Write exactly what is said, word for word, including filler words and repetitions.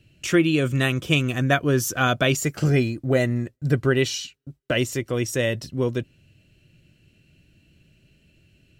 Treaty of Nanking, and that was uh, basically when the British basically said, well, the